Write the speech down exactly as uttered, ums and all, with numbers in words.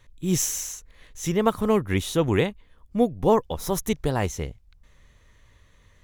ইচ, চিনেমাখনৰ দৃশ্যবোৰে মোক বৰ অস্বস্তিত পেলাইছে।